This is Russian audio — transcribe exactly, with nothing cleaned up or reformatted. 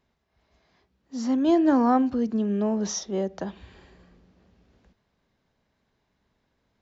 замена лампы дневного света